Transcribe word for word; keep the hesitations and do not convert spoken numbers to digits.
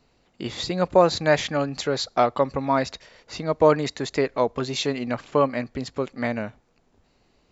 If Singapore's national interests are compromised, Singapore needs to state our position in A firm and principled manner.